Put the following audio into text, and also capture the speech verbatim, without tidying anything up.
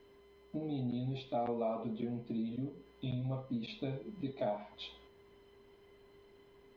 Um menino está ao lado de um trilho em uma pista de kart.